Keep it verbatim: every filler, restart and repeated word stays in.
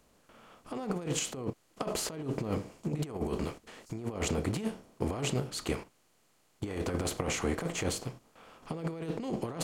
Она говорит, что абсолютно где угодно. Неважно где, важно с кем. Я ее тогда спрашиваю, и как часто? Она говорит, ну, раз